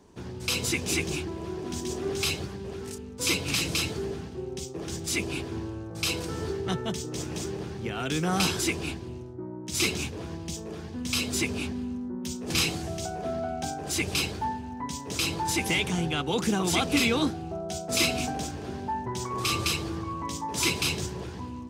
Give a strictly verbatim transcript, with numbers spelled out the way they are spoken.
やるな。世界が僕らを待ってるよ。